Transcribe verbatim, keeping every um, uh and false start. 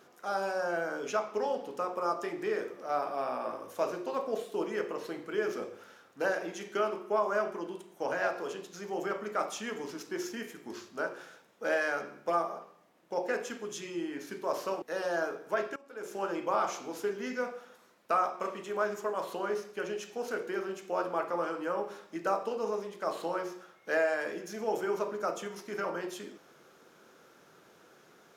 é, já pronto, tá, para atender, a, a fazer toda a consultoria para a sua empresa, né, indicando qual é o produto correto, a gente desenvolver aplicativos específicos, né, é, para qualquer tipo de situação. É, vai ter o telefone aí embaixo, você liga, tá, para pedir mais informações, que a gente com certeza a gente pode marcar uma reunião e dar todas as indicações é, e desenvolver os aplicativos que realmente